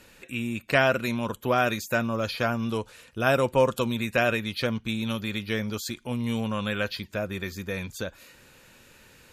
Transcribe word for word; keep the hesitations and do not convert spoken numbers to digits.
I carri mortuari stanno lasciando l'aeroporto militare di Ciampino, dirigendosi ognuno nella città di residenza.